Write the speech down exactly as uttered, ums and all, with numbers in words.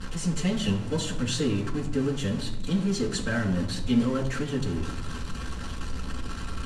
His intention was to proceed with diligence in his experiments in electricity.